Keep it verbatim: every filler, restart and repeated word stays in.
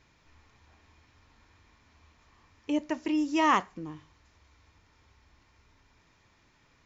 это приятно